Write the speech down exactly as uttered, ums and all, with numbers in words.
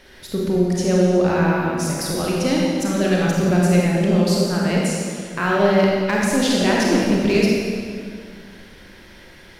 vstupu k telu a sexualite. Samozrejme, masturbácia je každá osobná vec, ale ak sa ešte vrátime k tým priestorám,